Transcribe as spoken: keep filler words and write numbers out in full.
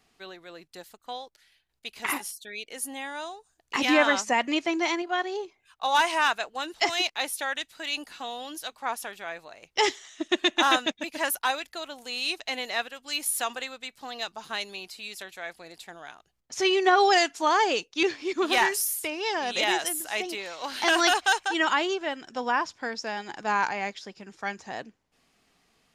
really, really difficult because the street is narrow. Have yeah. you ever said anything to anybody? Oh, I have. At one point, I started putting cones across our driveway um, because I would go to leave and inevitably somebody would be pulling up behind me to use our driveway to turn around. So you know what it's like. You you yes. understand. Yes, it is I do. And like, you know, I even, the last person that I actually confronted,